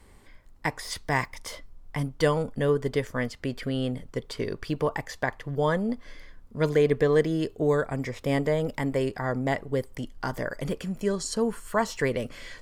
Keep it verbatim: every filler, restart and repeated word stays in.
expect and don't know the difference between the two. People expect one, relatability or understanding, and they are met with the other. And it can feel so frustrating.